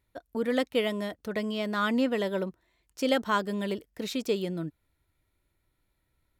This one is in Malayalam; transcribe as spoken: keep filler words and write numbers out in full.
ഉരുളക്കിഴങ്ങ് തുടങ്ങിയ നാണ്യവിളകളും ചില ഭാഗങ്ങളിൽ കൃഷി ചെയ്യുന്നുണ്ട്.